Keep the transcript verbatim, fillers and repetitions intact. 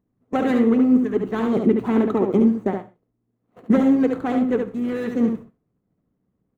fluttering wings of a giant mechanical insect, then the clank of gears and